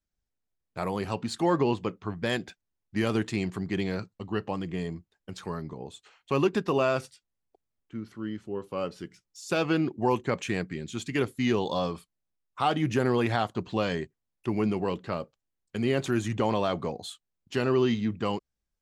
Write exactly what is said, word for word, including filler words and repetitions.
not only help you score goals, but prevent the other team from getting a, a grip on the game and scoring goals. So I looked at the last two, three, four, five, six, seven World Cup champions just to get a feel of how do you generally have to play to win the World Cup? And the answer is you don't allow goals. Generally, you don't